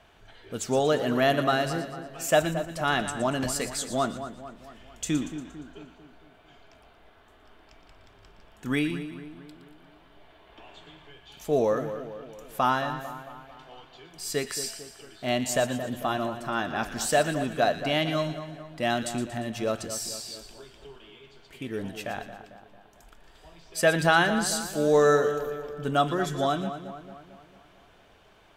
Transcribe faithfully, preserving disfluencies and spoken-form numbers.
Let's roll it and randomize it seven times. One and a six. One, two, three, four, five, six, and seventh and final time. After seven, we've got Daniel down to Panagiotis. Peter in the chat. Seven times for the numbers. One,